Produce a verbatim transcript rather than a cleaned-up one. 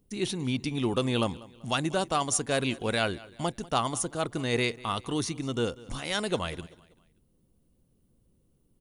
Association മീറ്റിംഗിലുടനീളം വനിതാ താമസക്കാരിൽ ഒരാൾ മറ്റ് താമസക്കാർക്ക് നേരെ ആക്രോശിക്കുന്നത് ഭയാനകമായിരുന്നു.